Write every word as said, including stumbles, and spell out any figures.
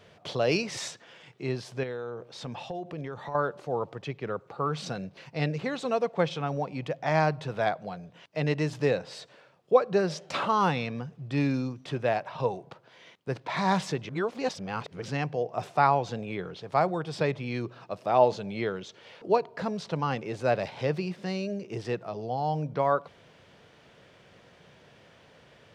place? Is there some hope in your heart for a particular person? And here's another question I want you to add to that one, and it is this. What does time do to that hope? The passage, your example, a thousand years. If I were to say to you a thousand years, what comes to mind? Is that a heavy thing? Is it a long, dark